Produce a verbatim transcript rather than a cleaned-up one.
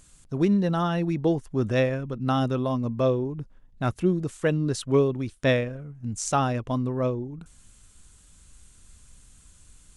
The wind and I, we both were there, but neither long abode. Now through the friendless world we fare, and sigh upon the road.